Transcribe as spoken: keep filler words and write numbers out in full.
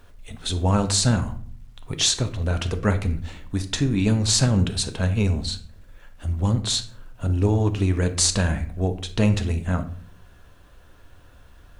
It was a wild sow, which scuttled out of the bracken with two young sounders at her heels, and once a lordly red stag walked daintily out.